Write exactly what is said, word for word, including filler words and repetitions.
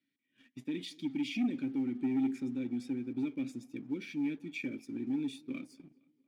Исторические причины, которые привели к созданию Совета Безопасности, больше не отвечают современной ситуации.